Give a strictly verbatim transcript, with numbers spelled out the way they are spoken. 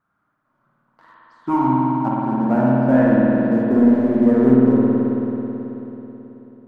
Soon after the band fell into the Second Media Revolt.